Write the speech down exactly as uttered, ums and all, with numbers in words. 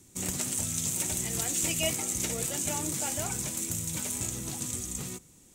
And once they get golden brown color,